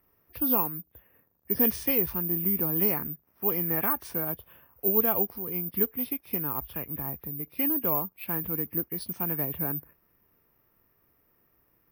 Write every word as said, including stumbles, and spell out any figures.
zusammen. Ihr könnt viel von den Liedern lernen, wo ihr mehr Rat führt oder auch wo ihr glückliche Kinder abtrecken deit, denn die Kinder da scheinen so die glücklichsten von der Welt hören.